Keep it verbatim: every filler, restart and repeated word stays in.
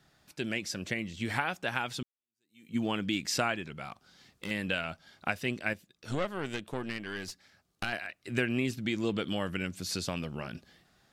to make some changes. You have to have some that you, you want to be excited about. And uh, I think I, whoever the coordinator is, I, I, there needs to be a little bit more of an emphasis on the run.